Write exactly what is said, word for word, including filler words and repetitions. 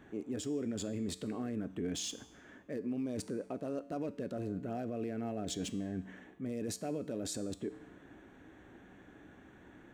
ja suurin osa ihmisistä on aina työssä. Et mun mielestä tavoitteet asetetaan aivan liian alas, jos me ei, me ei edes tavoitella sellaista